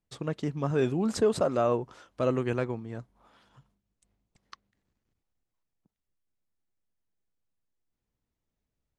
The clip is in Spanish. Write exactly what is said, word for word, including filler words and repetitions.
persona que es más de dulce o salado para lo que es la comida.